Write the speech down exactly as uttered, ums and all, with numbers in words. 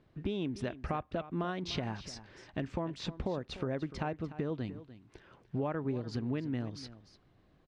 beams that propped up mine shafts and formed supports for every type of building, water wheels and windmills.